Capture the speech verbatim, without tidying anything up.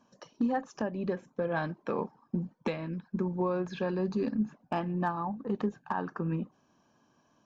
He had studied Esperanto, then the world's religions, and now it is alchemy.